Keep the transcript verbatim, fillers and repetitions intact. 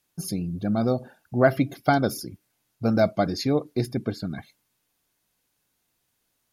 fanzine llamado Graphic Fantasy, donde apareció este personaje.